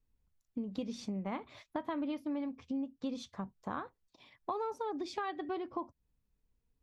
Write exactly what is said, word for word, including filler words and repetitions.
Hani girişinde. Zaten biliyorsun benim klinik giriş katta. Ondan sonra dışarıda böyle